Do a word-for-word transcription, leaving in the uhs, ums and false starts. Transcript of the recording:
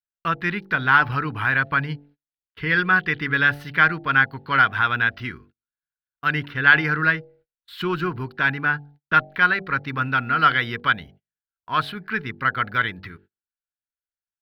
अतिरिक्त लाभहरू भएर पनि खेलमा त्यतिबेला सिकारूपनाको कडा भावना थियो अनि खेलाडीहरूलाई सोझो भुक्तानीमा तत्कालै प्रतिबन्ध नलगाइए पनि अस्वीकृति प्रकट गरिन्थ्यो।